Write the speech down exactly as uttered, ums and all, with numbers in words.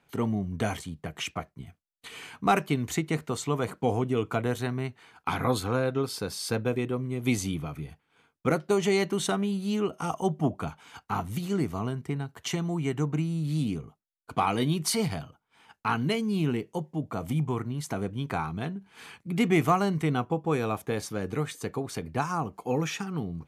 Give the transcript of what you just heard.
Stromům daří tak špatně. Martin při těchto slovech pohodil kadeřemi a rozhlédl se sebevědomně vyzývavě. Protože je tu samý jíl a opuka a ví-li Valentina, k čemu je dobrý jíl? K pálení cihel. A není-li opuka výborný stavební kámen? Kdyby Valentina popojela v té své drožce kousek dál k Olšanům,